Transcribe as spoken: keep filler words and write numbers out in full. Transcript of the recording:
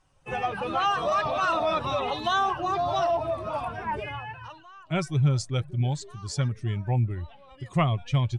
As the hearse left the mosque for the cemetery in Brøndby, the crowd chanted